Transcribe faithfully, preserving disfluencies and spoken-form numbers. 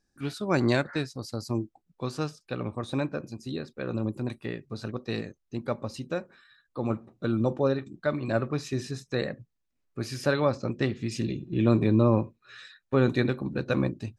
Incluso bañarte, o sea, son cosas que a lo mejor suenan tan sencillas, pero en el momento en el que pues algo te, te incapacita, como el, el no poder caminar, pues sí es este, pues sí es algo bastante difícil y, y lo entiendo, pues lo entiendo completamente.